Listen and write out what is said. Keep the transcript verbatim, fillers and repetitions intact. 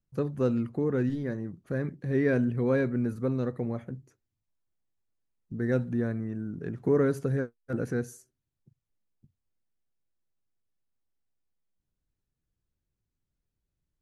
تفضل الكورة دي يعني فاهم، هي الهواية بالنسبة لنا رقم واحد. بجد يعني ال- الكورة يا اسطى هي الأساس.